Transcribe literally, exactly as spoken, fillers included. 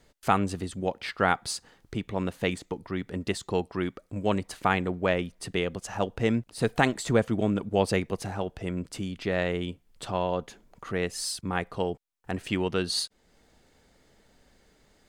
fans of his watch straps, people on the Facebook group and Discord group, and wanted to find a way to be able to help him. So thanks to everyone that was able to help him, T J, Todd, Chris, Michael, and a few others.